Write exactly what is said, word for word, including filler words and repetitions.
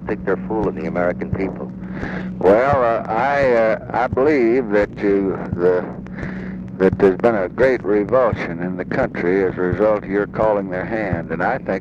think they're fooling the American people? Well, uh, I uh, I believe that you the that there's been a great revulsion in the country as a result of your calling their hand, and I think